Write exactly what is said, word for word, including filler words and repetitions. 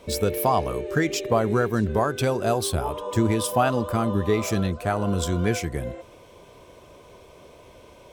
that follow, preached by Reverend Bartel Elshout to his final congregation in Kalamazoo, Michigan.